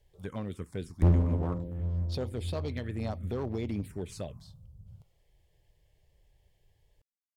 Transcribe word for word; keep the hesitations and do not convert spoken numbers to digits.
the owners are physically doing the work. So if they're subbing everything out, they're waiting for subs.